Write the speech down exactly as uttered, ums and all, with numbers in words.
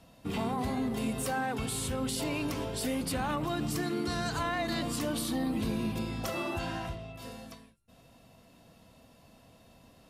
你在我手心，谁叫我真的爱的就是你。